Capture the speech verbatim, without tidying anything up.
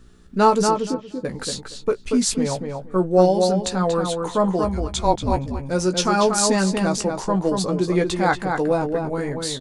Not as a ship sinks, but piecemeal, her walls and towers crumbling and toppling, as a child's sandcastle crumbles under the attack of the lapping waves.